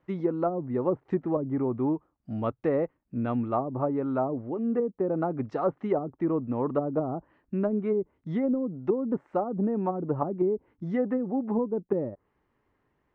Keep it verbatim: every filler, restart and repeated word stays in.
ಆಸ್ತಿ ಎಲ್ಲ ವ್ಯವಸ್ಥಿತವಾಗಿರೋದು ಮತ್ತೆ ನಮ್ಮ ಲಾಭ ಎಲ್ಲ ಒಂದೇ ತೆರನಾಗಿ ಜಾಸ್ತಿ ಆಗ್ತಿರೋದು ನೋಡಿದಾಗ ನನಗೆ ಏನೋ ದೊಡ್ಡ ಸಾಧನೆ ಮಾಡಿದ ಹಾಗೆ ಎದೆ ಉಬ್ಬ್ ಹೋಗತ್ತೆ.